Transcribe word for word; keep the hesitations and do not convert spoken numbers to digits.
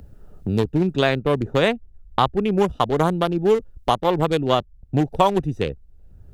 নতুন ক্লায়েণ্টৰ বিষয়ে আপুনি মোৰ সাৱধানবাণীবোৰ পাতলভাৱে লোৱাত মোৰ খং উঠিছে।